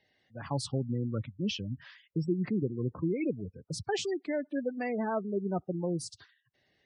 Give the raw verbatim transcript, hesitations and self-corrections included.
the household name recognition, is that you can get a little creative with it, especially a character that may have maybe not the most